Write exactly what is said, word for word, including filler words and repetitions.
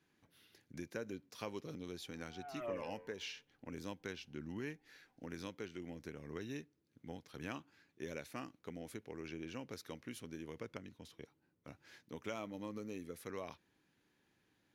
des tas de travaux de rénovation énergétique, on leur empêche, on les empêche de louer, on les empêche d'augmenter leur loyer. Bon, très bien. Et à la fin, comment on fait pour loger les gens ? Parce qu'en plus, on ne délivre pas de permis de construire. Voilà. Donc là, à un moment donné, il va falloir